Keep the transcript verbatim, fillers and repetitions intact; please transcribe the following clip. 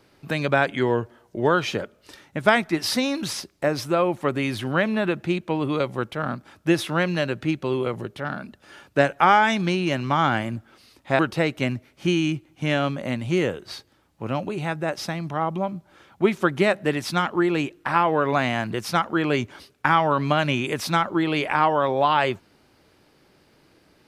Thing about your worship. In fact, it seems as though for these remnant of people who have returned, this remnant of people who have returned, that I, me, and mine have taken he, him, and his. Well, don't we have that same problem? We forget that it's not really our land. It's not really our money. It's not really our life.